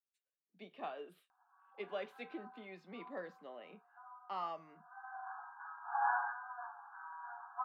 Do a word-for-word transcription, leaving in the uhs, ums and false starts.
because it likes to confuse me personally. Um,